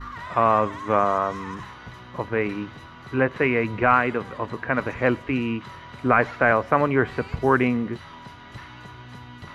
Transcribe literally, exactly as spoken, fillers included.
of um, of a, let's say, a guide of, of a kind of a healthy lifestyle, someone you're supporting